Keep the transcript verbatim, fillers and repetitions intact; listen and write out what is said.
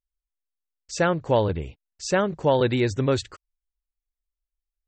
Sound quality. Sound quality is the most